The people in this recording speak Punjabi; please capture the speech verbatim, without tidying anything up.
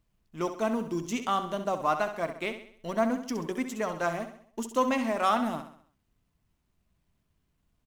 ਲੋਕਾਂ ਨੂੰ ਦੂਜੀ ਆਮਦਨ ਦਾ ਵਾਅਦਾ ਕਰਕੇ ਉਨ੍ਹਾਂ ਨੂੰ ਝੁੰਡ ਵਿੱਚ ਲਿਆਉਂਦਾ ਹੈ, ਉਸ ਤੋਂ ਮੈਂ ਹੈਰਾਨ ਹਾਂ।